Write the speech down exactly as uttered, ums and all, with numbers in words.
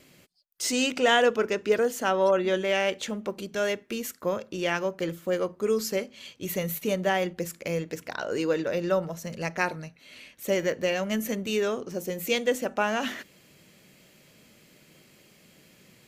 Sí, claro, porque pierde el sabor. Yo le he hecho un poquito de pisco y hago que el fuego cruce y se encienda el, pes- el pescado, digo, el, el lomo, se- la carne. Se de- da un encendido, o sea, se enciende, se apaga.